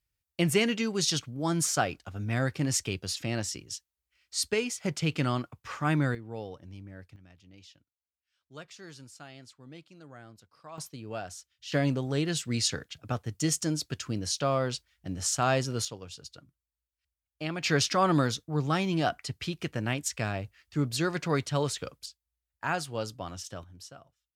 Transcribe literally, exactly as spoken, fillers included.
And Xanadu was just one site of American escapist fantasies. Space had taken on a primary role in the American imagination. Lecturers in science were making the rounds across the U S, sharing the latest research about the distance between the stars and the size of the solar system. Amateur astronomers were lining up to peek at the night sky through observatory telescopes, as was Bonestell himself.